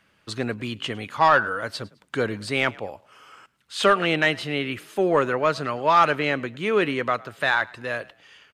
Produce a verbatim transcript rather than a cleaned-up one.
was going to beat Jimmy Carter. That's a good example. Certainly in nineteen eighty-four, there wasn't a lot of ambiguity about the fact that